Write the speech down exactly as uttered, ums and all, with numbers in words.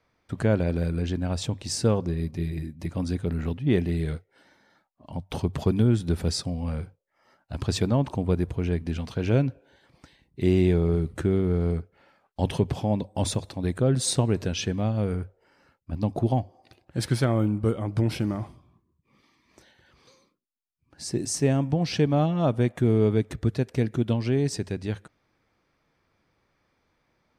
En tout cas, la, la, la génération qui sort des, des, des grandes écoles aujourd'hui, elle est euh, entrepreneuse de façon euh, impressionnante, qu'on voit des projets avec des gens très jeunes, et euh, que euh, entreprendre en sortant d'école semble être un schéma euh, maintenant courant. Est-ce que c'est un, une, un bon schéma ? C'est, c'est un bon schéma avec, euh, avec peut-être quelques dangers, c'est-à-dire que